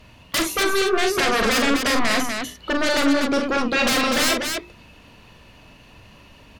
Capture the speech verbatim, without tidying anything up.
Estos filmes abordaron temas como la multiculturalidad,